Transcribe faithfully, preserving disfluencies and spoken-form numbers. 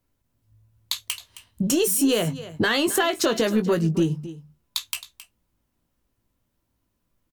This year, na inside church everybody dey.